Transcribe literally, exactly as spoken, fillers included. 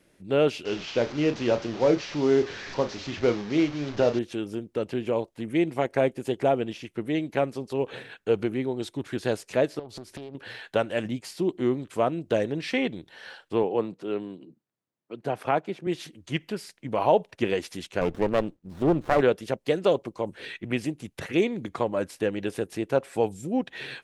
ne, stagniert, sie hat den Rollstuhl, konnte sich nicht mehr bewegen, dadurch sind natürlich auch die Venen verkalkt, ist ja klar, wenn du dich nicht bewegen kannst und so, äh, Bewegung ist gut fürs Herz-Kreislauf-System, dann erliegst du irgendwann deinen Schäden. So, und ähm, da frage ich mich, gibt es überhaupt Gerechtigkeit, wenn man so einen Fall hört? Ich habe Gänsehaut bekommen. Mir sind die Tränen gekommen, als der mir das erzählt hat, vor Wut,